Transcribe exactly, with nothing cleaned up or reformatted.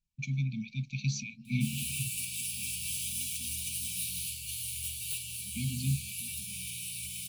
شوف انت محتاج تخس قد ايه.